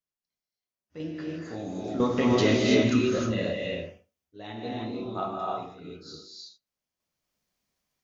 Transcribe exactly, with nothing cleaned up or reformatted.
Pink foam floated gently through the air, landing on the parked vehicles.